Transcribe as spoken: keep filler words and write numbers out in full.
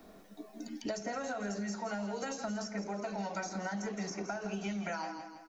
Les seves obres més conegudes són les que porta com a personatge principal Guillem Brown.